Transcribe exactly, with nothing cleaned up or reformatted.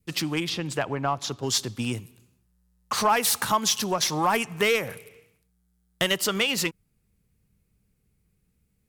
situations that we're not supposed to be in. Christ comes to us right there. And it's amazing.